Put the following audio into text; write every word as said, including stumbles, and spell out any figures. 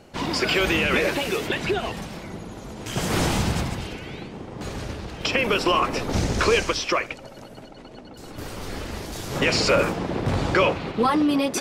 Secure the area. Tango, let's go. Chambers locked. Cleared for strike. Yes, sir. Go. One minute.